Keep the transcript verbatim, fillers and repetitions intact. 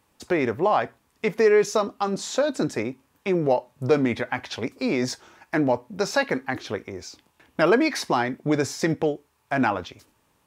speed of light if there is some uncertainty in what the meter actually is and what the second actually is. Now let me explain with a simple analogy.